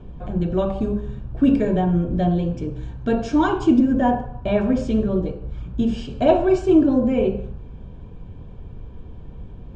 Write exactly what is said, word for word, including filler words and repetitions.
and they block you quicker than, than LinkedIn. But try to do that every single day. If every single day